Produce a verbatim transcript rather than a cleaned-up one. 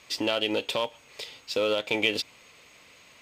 It's not in the top, so that I can get